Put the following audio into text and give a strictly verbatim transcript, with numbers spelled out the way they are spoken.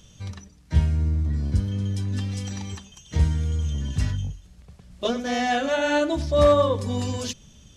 Panela no fogo.